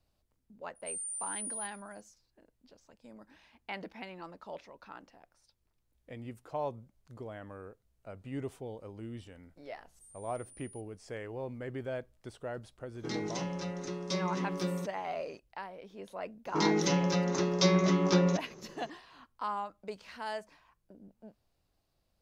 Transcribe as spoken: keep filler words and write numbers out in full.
what they find glamorous, just like humor, and depending on the cultural context. And you've called glamour a beautiful illusion. Yes. A lot of people would say, well, maybe that describes President Obama. You know, I have to say, uh, he's like God's project. um, because